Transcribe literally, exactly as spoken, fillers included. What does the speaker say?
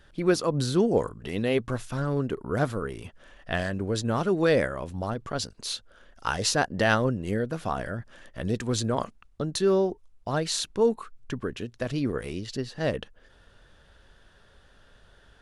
He was absorbed in a profound reverie, and was not aware of my presence. I sat down near the fire, and it was not until I spoke to Bridget that he raised his head.